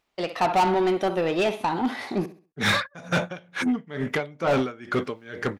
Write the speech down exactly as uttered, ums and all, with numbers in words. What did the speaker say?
Se le escapan momentos de belleza, ¿no? Me encanta la dicotomía que